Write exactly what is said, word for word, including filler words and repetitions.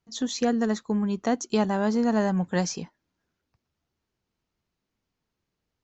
social de les comunitats i a la base de la democràcia.